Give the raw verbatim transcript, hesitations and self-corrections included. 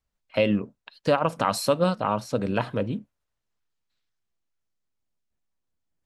حلو. تعرف تعصجها، تعصج اللحمة دي؟